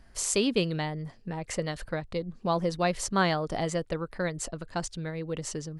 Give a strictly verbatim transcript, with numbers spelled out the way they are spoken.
Saving men, Maxineff corrected, while his wife smiled as at the recurrence of a customary witticism.